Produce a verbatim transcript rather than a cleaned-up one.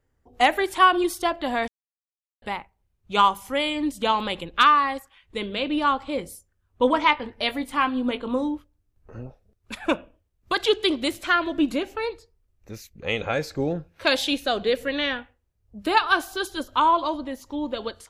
Every time you step to her, she back. Y'all friends, y'all making eyes, then maybe y'all kiss. But what happens every time you make a move? Huh? But you think this time will be different? This ain't high school. Cause she's so different now. There are sisters all over this school that would